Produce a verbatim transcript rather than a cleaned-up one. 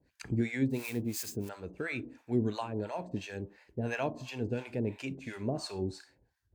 you're using energy system number three, we're relying on oxygen. Now that oxygen is only going to get to your muscles